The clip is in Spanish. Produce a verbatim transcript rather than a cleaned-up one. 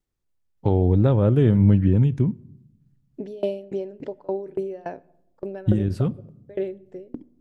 Hola, vale, muy bien, ¿y tú? Bien, bien, un poco aburrida, con ganas ¿Y de jugar eso? algo diferente.